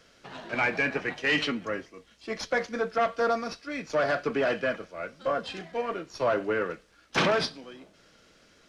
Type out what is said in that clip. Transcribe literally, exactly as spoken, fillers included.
An identification bracelet. She expects me to drop dead on the street, so I have to be identified. But she bought it, so I wear it. Personally,